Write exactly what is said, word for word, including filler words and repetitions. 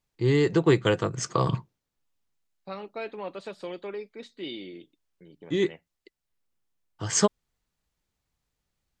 えー、どこ行かれたんですか？さんかいとも私はソルトレイクシティに行きましたえ、ね。あ、そう